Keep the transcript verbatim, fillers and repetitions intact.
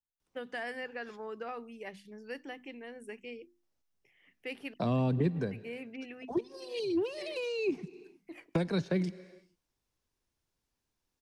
طب تعالى نرجع لموضوع وي عشان اثبت لك ان انا ذكيه. فاكر لما اه كنت جدا. جايب لي وي لوي؟ وي. فاكره الشكل.